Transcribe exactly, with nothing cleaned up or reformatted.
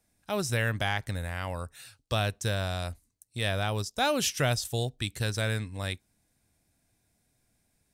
I was there and back in an hour. But uh, yeah, that was that was stressful because I didn't like